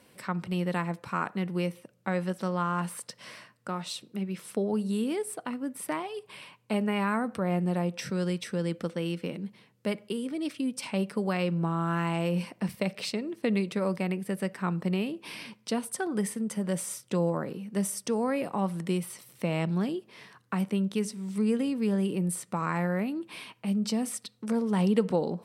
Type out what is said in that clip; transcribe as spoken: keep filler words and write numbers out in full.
company that I have partnered with over the last, gosh, maybe four years, I would say. And they are a brand that I truly, truly believe in. But even if you take away my affection for NutraOrganics as a company, just to listen to the story, the story of this family, I think is really, really inspiring and just relatable.